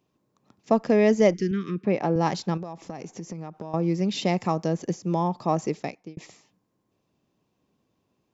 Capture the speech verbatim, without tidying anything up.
For carriers that do not operate a large number of flights to Singapore using share counters is more cost effective